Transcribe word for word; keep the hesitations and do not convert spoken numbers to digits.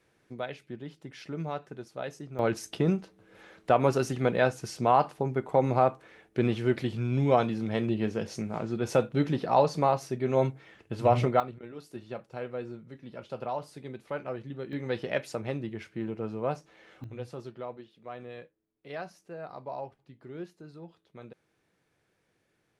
zum Beispiel richtig schlimm hatte, das weiß ich noch als Kind. Damals, als ich mein erstes Smartphone bekommen habe, bin ich wirklich nur an diesem Handy gesessen. Also das hat wirklich Ausmaße genommen. Das war schon Mhm. gar nicht mehr lustig. Ich habe teilweise wirklich, anstatt rauszugehen mit Freunden, habe ich lieber irgendwelche Apps am Handy gespielt oder sowas. Und Mhm. das war so, glaube ich, meine erste, aber auch die größte Sucht. Man